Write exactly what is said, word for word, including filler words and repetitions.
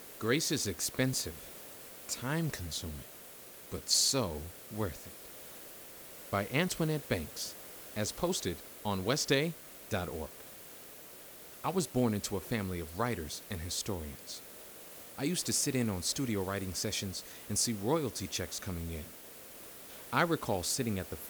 Grace is expensive, time-consuming, but so worth it. By Antoinette Banks, as posted on westday dot org. I was born into a family of writers and historians. I used to sit in on studio writing sessions and see royalty checks coming in. I recall sitting at the